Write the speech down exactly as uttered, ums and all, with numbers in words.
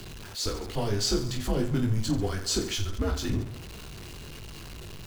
So apply a seventy-five millimeter wide section of matting